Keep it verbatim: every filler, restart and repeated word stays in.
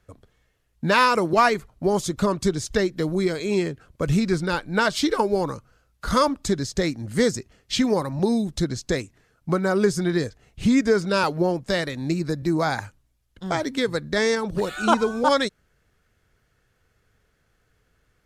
Now the wife wants to come to the state that we are in, but he does not. Not she don't want to come to the state and visit. She want to move to the state. But now listen to this. He does not want that, and neither do I. Mm. Nobody give a damn what either one of you.